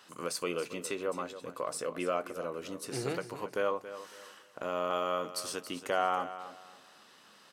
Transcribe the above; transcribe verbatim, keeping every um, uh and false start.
ve svojí ložnici, že jo, máš jako asi obýváka, teda ložnici, mm-hmm. jsem tak pochopil. Uh, co se týká